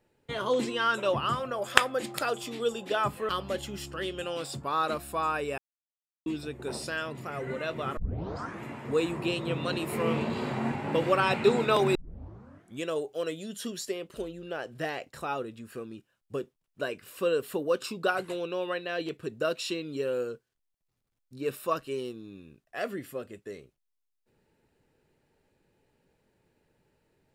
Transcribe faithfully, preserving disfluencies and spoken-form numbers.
Josiando, I don't know how much clout you really got for how much you streaming on Spotify, yeah, music or SoundCloud, whatever. I don't know where you getting your money from. But what I do know is, you know, on a YouTube standpoint, you not that clouded, you feel me? But like for for what you got going on right now, your production, your your fucking every fucking thing.